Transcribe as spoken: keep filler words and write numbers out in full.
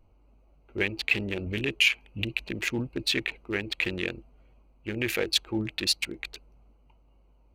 Grand Canyon Village liegt im Schulbezirk Grand Canyon Unified School District.